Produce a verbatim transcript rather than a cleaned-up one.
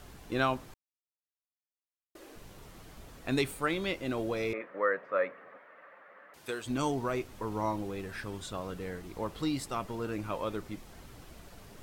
you know? And they frame it in a way where it's like, there's no right or wrong way to show solidarity, or please stop belittling how other people